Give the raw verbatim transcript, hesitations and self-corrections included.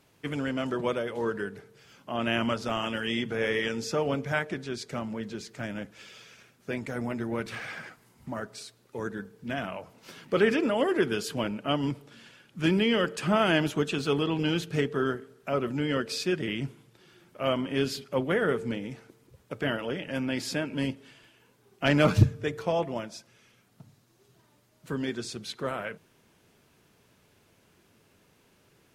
even remember what I ordered on Amazon or eBay. And so when packages come, we just kind of think, I wonder what Mark's ordered now. But I didn't order this one. Um, the New York Times, which is a little newspaper out of New York City, um, is aware of me, apparently, and they sent me, I know they called once for me to subscribe.